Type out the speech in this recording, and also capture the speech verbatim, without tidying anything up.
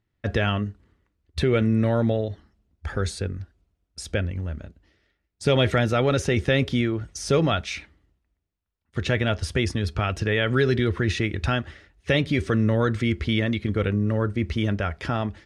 it down to a normal person spending limit. So, my friends, I want to say thank you so much for checking out the Space News Pod today. I really do appreciate your time. Thank you for NordVPN. You can go to nord v p n dot com